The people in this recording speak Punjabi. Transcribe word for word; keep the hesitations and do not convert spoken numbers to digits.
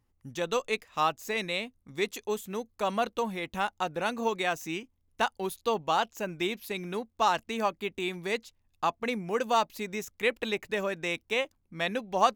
ਜਦੋਂ ਇੱਕ ਹਾਦਸੇ ਨੇ ਵਿੱਚ ਉਸ ਨੂੰ ਕਮਰ ਤੋਂ ਹੇਠਾਂ ਅਧਰੰਗ ਹੋ ਗਿਆ ਸੀ ਤਾਂ ਉਸ ਤੋਂ ਬਾਅਦ ਸੰਦੀਪ ਸਿੰਘ ਨੂੰ ਭਾਰਤੀ ਹਾਕੀ ਟੀਮ ਵਿੱਚ ਆਪਣੀ ਮੁੜ ਵਾਪਸੀ ਦੀ ਸਕ੍ਰਿਪਟ ਲਿਖਦੇ ਹੋਏ ਦੇਖ ਕੇ ਮੈਨੂੰ ਬਹੁਤ